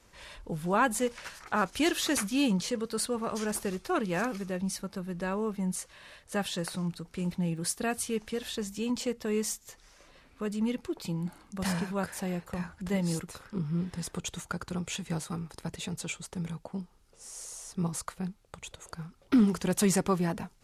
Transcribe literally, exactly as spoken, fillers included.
u władzy. A pierwsze zdjęcie, bo to słowa obraz terytoria, wydawnictwo to wydało, więc zawsze są tu piękne ilustracje. Pierwsze zdjęcie to jest Władimir Putin, boski tak, władca jako tak, demiurg. To jest, mm, to jest pocztówka, którą przywiozłam w dwa tysiące szóstym roku z Moskwy. Pocztówka, która coś zapowiada.